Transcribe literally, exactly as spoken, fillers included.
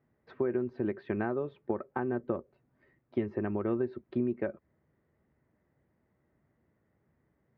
fueron seleccionados por Anna Todd, quien se enamoró de su química.